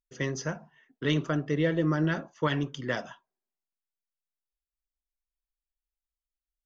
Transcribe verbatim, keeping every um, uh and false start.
defensa, la infantería alemana fue aniquilada.